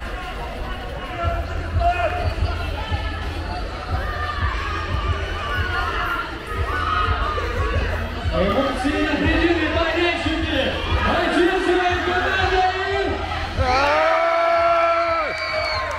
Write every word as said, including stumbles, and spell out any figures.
Emocje na trybie, panie szybkie! Dajcie jeszcze